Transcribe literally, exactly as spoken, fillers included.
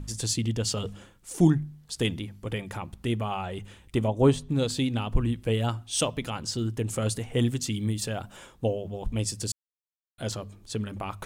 Manchester City, der sad fuldstændig på den kamp. Det var, det var rystende at se Napoli være så begrænset den første halve time især, hvor, hvor Manchester City altså simpelthen bare